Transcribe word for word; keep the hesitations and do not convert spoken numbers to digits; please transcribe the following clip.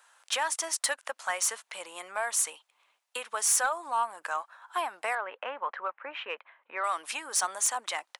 Justice took the place of pity and mercy. It was so long ago, I am barely able to appreciate your own views on the subject.